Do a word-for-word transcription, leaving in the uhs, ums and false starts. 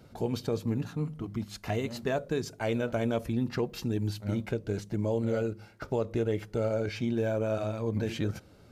kommst aus München, du bist Sky-Experte, ist einer deiner vielen Jobs neben Speaker, ja. Testimonial, Sportdirektor, Skilehrer und